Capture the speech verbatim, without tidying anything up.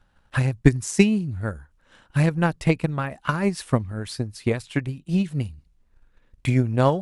I have been seeing her. I have not taken my eyes from her since yesterday evening. Do you know